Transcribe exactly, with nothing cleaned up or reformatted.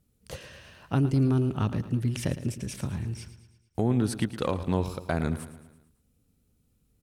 an dem man arbeiten will seitens des Vereins. Und es gibt auch noch einen